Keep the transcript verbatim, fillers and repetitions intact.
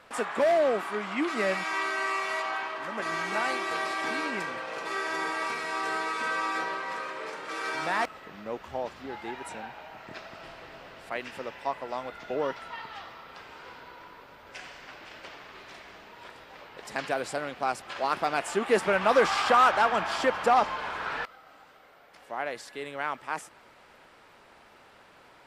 It's a goal for Union. Number nineteen. Mag no call here, Davidson. Fighting for the puck along with Bork. Attempt out of centering pass, blocked by Matsukis, but another shot, that one chipped up. Friday skating around, pass